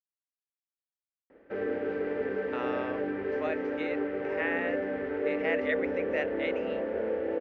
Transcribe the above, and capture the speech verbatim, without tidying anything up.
Um, but it had it had everything that any